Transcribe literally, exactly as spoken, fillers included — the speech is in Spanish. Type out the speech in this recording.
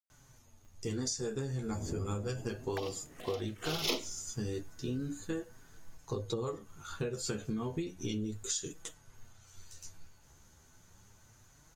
Tiene sedes en las ciudades de Podgorica, Cetinje, Kotor, Herceg Novi y Nikšić.